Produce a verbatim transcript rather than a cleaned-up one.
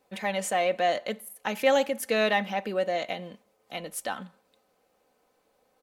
I'm trying to say, but it's I feel like it's good. I'm happy with it, and and it's done.